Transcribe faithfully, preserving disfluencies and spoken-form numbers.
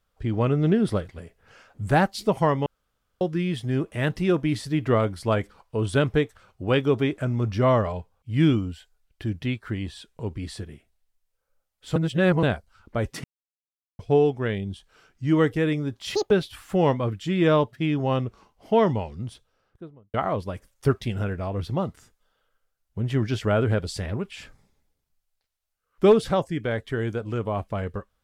P one in the news lately. That's the hormone. All these new anti-obesity drugs like Ozempic, Wegovy, and Mounjaro use to decrease obesity. So understand that by taking whole grains, you are getting the cheapest form of G L P one hormones, because Mounjaro is like thirteen hundred dollars a month. Wouldn't you just rather have a sandwich? Those healthy bacteria that live off fiber